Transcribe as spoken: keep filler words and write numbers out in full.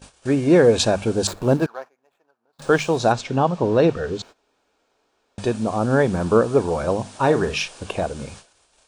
Three years after the splendid recognition of Miss Herschel's astronomical labors, did an honorary member of the Royal Irish Academy.